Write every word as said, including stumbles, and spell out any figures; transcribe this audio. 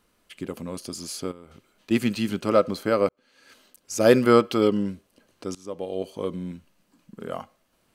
ich gehe davon aus, dass es äh, definitiv eine tolle Atmosphäre sein wird. Ähm, dass es aber auch ähm, ja,